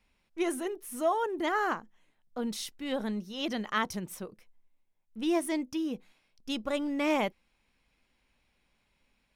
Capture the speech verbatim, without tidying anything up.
Wir sind so nah und spüren jeden Atemzug. Wir sind die, die bringen Nähe